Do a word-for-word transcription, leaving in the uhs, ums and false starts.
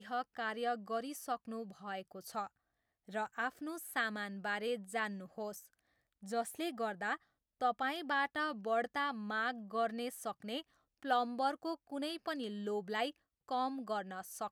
कार्य गरिसक्नुभएको छ र आफ्नो सामानबारे जान्नुहोस् जसले गर्दा तपाईँबाट बढ्ता माग गर्ने सक्ने प्लम्बरको कुनै पनि लोभलाई कम गर्न सक्छ।